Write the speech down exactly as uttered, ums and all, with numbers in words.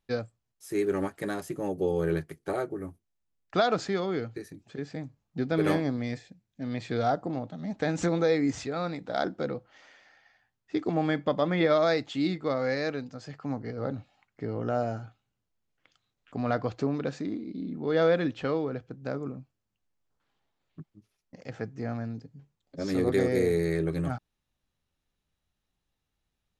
Ya. Sí, pero más que nada así como por el espectáculo. Claro, sí, obvio. Sí, sí. Sí, sí. Yo también Pero, en mi, en mi ciudad, como también está en segunda división y tal, pero sí, como mi papá me llevaba de chico a ver, entonces como que, bueno, quedó la, como la costumbre así y voy a ver el show, el espectáculo. Efectivamente. bueno, yo Solo creo que, que lo que nos, ah,